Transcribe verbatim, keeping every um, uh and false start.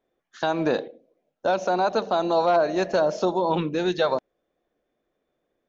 خنده. در صنعت فناور یه تعصب عمده به جوانان